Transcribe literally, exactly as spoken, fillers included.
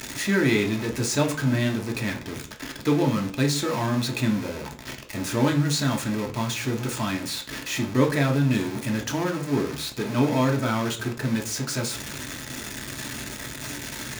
Infuriated at the self-command of the captive, the woman placed her arms akimbo, and throwing herself into a posture of defiance, she broke out anew in a torrent of words that no art of ours could commit successfully.